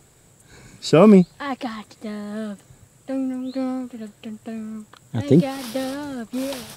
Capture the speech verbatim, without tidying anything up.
Show me. I got the dove. Dun, dun, dun, dun, dun, dun. I, I think. got dove, yeah.